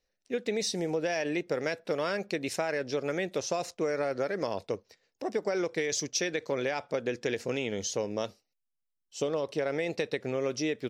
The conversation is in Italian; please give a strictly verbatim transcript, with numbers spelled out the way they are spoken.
Gli ultimissimi modelli permettono anche di fare aggiornamento software da remoto, proprio quello che succede con le app del telefonino, insomma. Sono chiaramente tecnologie piuttosto